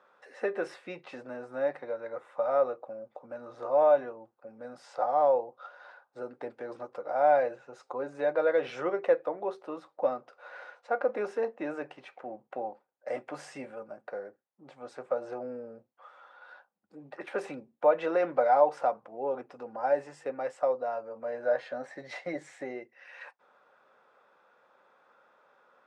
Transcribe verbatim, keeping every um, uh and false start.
Receitas fitness, né, que a galera fala, com, com menos óleo, com menos sal, usando temperos naturais, essas coisas, e a galera jura que é tão gostoso quanto. Só que eu tenho certeza que, tipo, pô, é impossível, né, cara, de você fazer um. Tipo assim, pode lembrar o sabor e tudo mais e ser mais saudável, mas a chance de ser